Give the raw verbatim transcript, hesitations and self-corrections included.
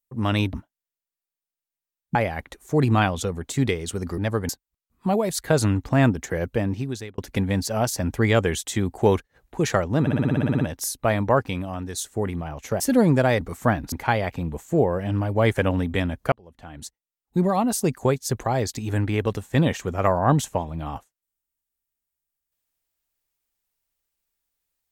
money. Kayaked forty miles over two days with a group never been. My wife's cousin planned the trip, and he was able to convince us and three others to, quote, push our limits by embarking on this forty-mile trek. Considering that I had befriends kayaking before and my wife had only been a couple of times, we were honestly quite surprised to even be able to finish without our arms falling off.